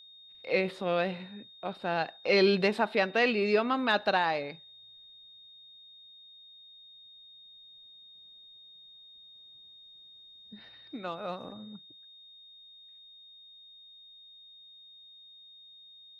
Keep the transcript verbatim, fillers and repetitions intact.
Eso es, o sea, el desafiante del idioma me atrae. No,